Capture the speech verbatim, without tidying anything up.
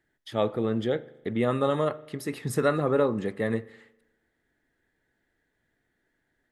Çalkalanacak. E bir yandan ama kimse kimseden de haber almayacak. Yani